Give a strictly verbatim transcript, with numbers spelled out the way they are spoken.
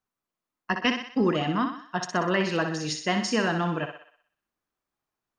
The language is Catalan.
Aquest teorema estableix l'existència de nombres reals.